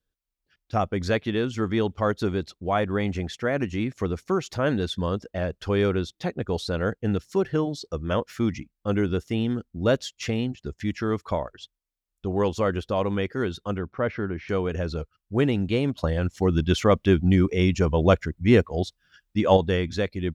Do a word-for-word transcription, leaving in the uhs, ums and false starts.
Top executives revealed parts of its wide-ranging strategy for the first time this month at Toyota's Technical Center in the foothills of Mount Fuji under the theme, Let's Change the Future of Cars. The world's largest automaker is under pressure to show it has a winning game plan for the disruptive new age of electric vehicles. The all-day executive